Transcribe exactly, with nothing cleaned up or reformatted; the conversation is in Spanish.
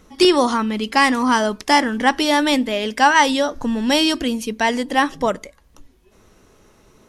Los nativos americanos adoptaron rápidamente el caballo como medio principal de transporte.